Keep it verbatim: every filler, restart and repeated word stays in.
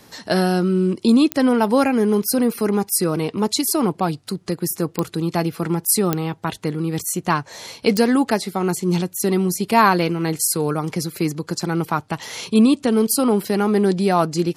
Um, in I T non lavorano e non sono in formazione, ma ci sono poi tutte queste opportunità di formazione a parte l'università? E Gianluca ci fa una segnalazione musicale, non è il solo, anche su Facebook ce l'hanno fatta. I N I T non sono un fenomeno di oggi, li